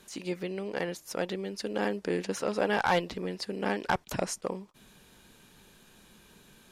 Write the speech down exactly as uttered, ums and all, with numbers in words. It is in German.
die Gewinnung eines zweidimensionalen Bildes aus einer eindimensionalen Abtastung.